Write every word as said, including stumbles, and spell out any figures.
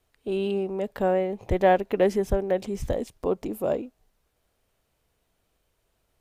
Y me acabé de enterar gracias a una lista de Spotify.